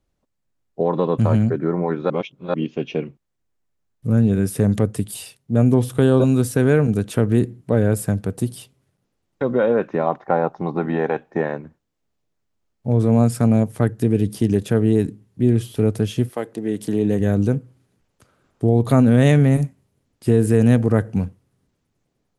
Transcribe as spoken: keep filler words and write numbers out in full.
Orada da Hı takip hı. ediyorum. O yüzden başta bir seçerim. Bence de sempatik. Ben Doska yolunu da severim de Xabi bayağı sempatik. Tabii evet ya, artık hayatımızda bir yer etti yani. O zaman sana farklı bir ikiyle Xabi'yi bir üst tura taşıyıp farklı bir ikiliyle geldim. Volkan Öğe mi? C Z N Burak mı?